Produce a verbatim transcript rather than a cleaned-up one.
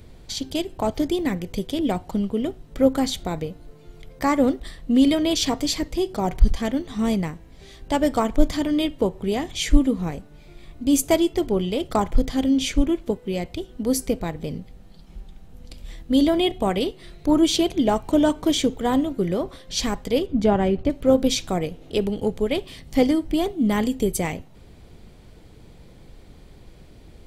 আশিকের কতদিন আগে থেকে লক্ষণগুলো প্রকাশ পাবে, কারণ মিলনের সাথে সাথে গর্ভধারণ হয় না, তবে গর্ভধারণের প্রক্রিয়া শুরু হয়। বিস্তারিত বললে গর্ভধারণ শুরুর প্রক্রিয়াটি বুঝতে পারবেন। মিলনের পরে পুরুষের লক্ষ লক্ষ শুক্রাণুগুলো সাঁতরে জরায়ুতে প্রবেশ করে এবং উপরে ফ্যালোপিয়ান নালীতে যায়।